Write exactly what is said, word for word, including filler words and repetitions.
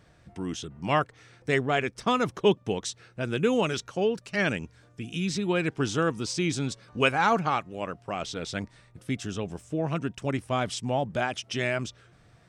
Bruce and Mark, they write a ton of cookbooks, and the new one is Cold Canning, the easy way to preserve the seasons without hot water processing. It features over four hundred twenty-five small batch jams,